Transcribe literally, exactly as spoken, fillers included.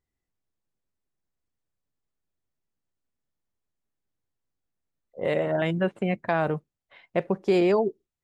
É, ainda assim é caro. É porque eu